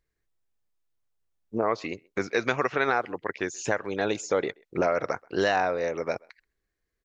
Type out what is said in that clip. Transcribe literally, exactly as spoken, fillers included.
No, sí, es, es mejor frenarlo porque se arruina la historia, la verdad, la verdad.